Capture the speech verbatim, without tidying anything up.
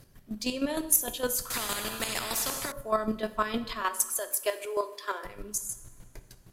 Demons such as Kron may also perform defined tasks at scheduled times.